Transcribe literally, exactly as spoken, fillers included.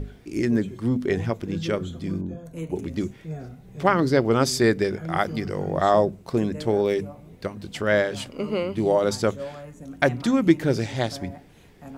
in the group and helping each other do what we do. Prime example, when I said that, I, you know, I'll clean the toilet, dump the trash, mm-hmm. do all that stuff, I do it because it has to be.